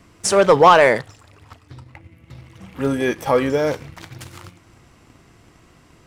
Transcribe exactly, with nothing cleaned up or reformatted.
Or the water. Really, did it tell you that?